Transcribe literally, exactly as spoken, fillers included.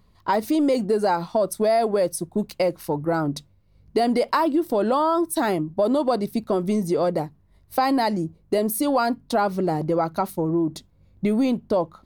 I fit make desert hot well well to cook egg for ground. Dem dey argue for long time but nobody fit convince the other. Finally, dem see one traveler dey waka for road. The wind talk,